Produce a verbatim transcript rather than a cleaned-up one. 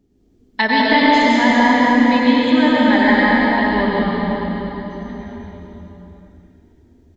Habita en Sumatra, Península de Malaca y Borneo.